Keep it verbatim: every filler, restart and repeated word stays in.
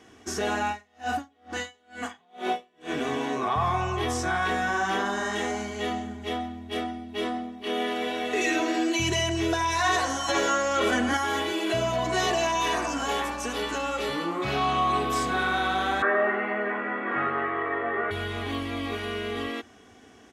I haven't been home in a long time. You needed my love, and I know that I left at the wrong time.